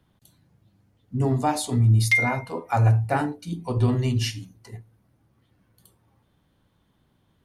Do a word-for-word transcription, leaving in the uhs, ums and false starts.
Non va somministrato a lattanti o donne incinte.